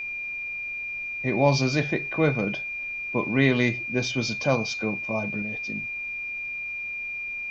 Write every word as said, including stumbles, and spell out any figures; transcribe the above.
It was as if it quivered, but really this was a telescope vibrating.